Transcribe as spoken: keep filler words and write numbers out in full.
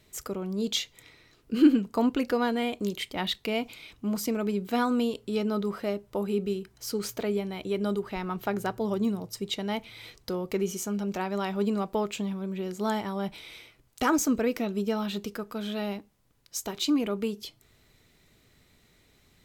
skoro nič komplikované, nič ťažké. Musím robiť veľmi jednoduché pohyby, sústredené, jednoduché. Ja mám fakt za pol hodinu odcvičené. To kedysi som tam trávila aj hodinu a pol, čo nehovorím, že je zlé, ale tam som prvýkrát videla, že ty koko, že stačí mi robiť